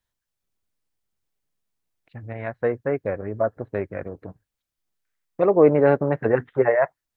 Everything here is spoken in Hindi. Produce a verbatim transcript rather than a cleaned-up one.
अच्छा, नहीं यार, सही सही कह रहे हो, ये बात तो सही कह रहे हो तुम। चलो कोई नहीं, जैसे तुमने सजेस्ट किया यार।